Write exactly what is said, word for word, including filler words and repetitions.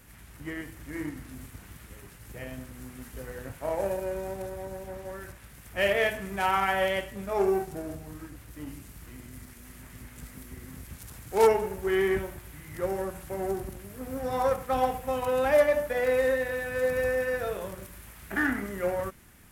your true tender heart at night no more see. Oh, will your boat was awfully built, your